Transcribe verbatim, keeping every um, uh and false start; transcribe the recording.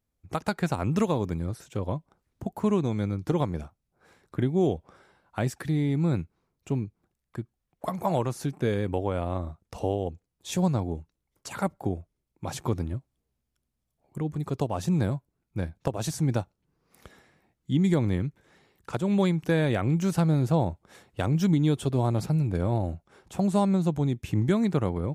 딱딱해서 안 들어가거든요. 수저가. 포크로 넣으면 들어갑니다. 그리고 아이스크림은 좀 그 꽝꽝 얼었을 때 먹어야 더 시원하고 차갑고 맛있거든요. 그러고 보니까 더 맛있네요. 네, 더 맛있습니다. 이미경님, 가족 모임 때 양주 사면서 양주 미니어처도 하나 샀는데요. 청소하면서 보니 빈병이더라고요.